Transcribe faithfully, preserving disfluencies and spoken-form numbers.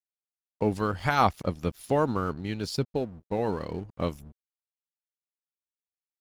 over half of the former municipal borough of